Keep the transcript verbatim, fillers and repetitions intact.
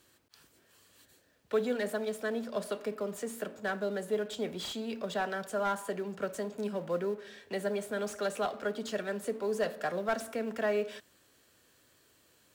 Podíl nezaměstnaných osob ke konci srpna byl meziročně vyšší o žádná celá sedm procentního bodu. Nezaměstnanost klesla oproti červenci pouze v Karlovarském kraji.